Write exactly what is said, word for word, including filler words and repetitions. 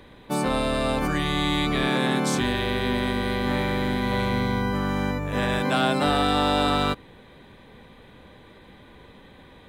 Suffering and shame, and I love